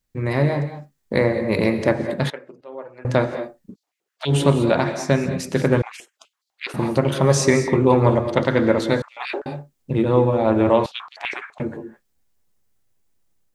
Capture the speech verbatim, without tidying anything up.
في النهاية آه، أنت في الآخر بتدور إن أنت توصل لأحسن استفادة في مدار الخمس سنين كلهم ولا فترتك الدراسية كلها، اللي هو دراسة